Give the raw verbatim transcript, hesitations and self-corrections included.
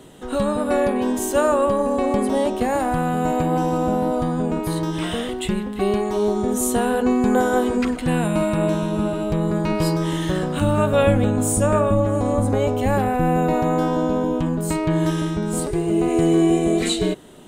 Hovering souls make out, tripping in sudden nine clouds. Hovering souls make out.